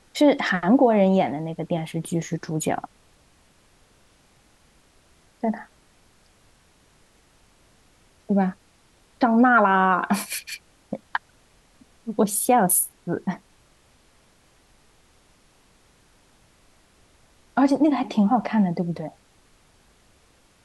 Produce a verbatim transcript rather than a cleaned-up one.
是韩国人演的那个电视剧是主角，对他，对吧？张娜拉，我笑死。而且那个还挺好看的，对不对？